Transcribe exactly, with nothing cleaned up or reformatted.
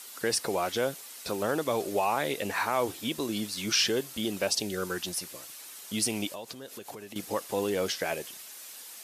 Chris Kawaja, to learn about why and how he believes you should be investing your emergency fund using the Ultimate Liquidity Portfolio strategy.